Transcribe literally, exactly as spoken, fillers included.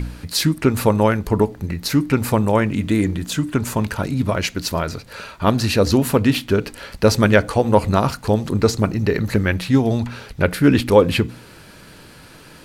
Die Zyklen von neuen Produkten, die Zyklen von neuen Ideen, die Zyklen von K I beispielsweise, haben sich ja so verdichtet, dass man ja kaum noch nachkommt und dass man in der Implementierung natürlich deutliche